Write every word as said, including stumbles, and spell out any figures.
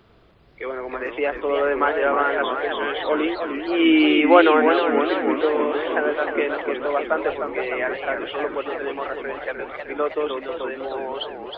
que bueno, como decías, todo lo demás llevaban las suspensiones Oli, y bueno, en el circuito la verdad es que nos costó bastante porque al estar solo pues no tenemos referencias de los pilotos y no podemos